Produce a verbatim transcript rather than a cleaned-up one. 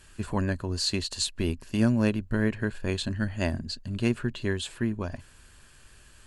Before Nicholas ceased to speak, the young lady buried her face in her hands and gave her tears free way.